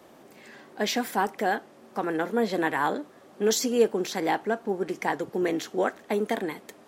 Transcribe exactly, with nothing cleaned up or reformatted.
Això fa que, com a norma general, no sigui aconsellable publicar documents Word a Internet.